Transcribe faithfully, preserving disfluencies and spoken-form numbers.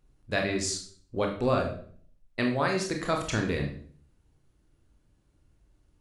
That is, what blood? And why is the cuff turned in?